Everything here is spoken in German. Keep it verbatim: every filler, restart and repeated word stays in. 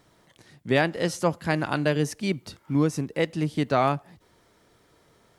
während es doch kein anderes gibt. Nur sind etliche da,